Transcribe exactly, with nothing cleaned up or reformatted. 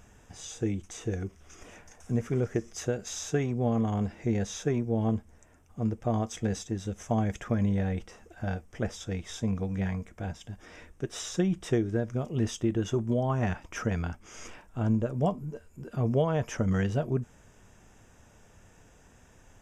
C two. And if we look at uh, C one on here, C one on the parts list is a five twenty-eight uh, Plessey single gang capacitor, but C two they've got listed as a wire trimmer. And uh, what a wire trimmer is, that would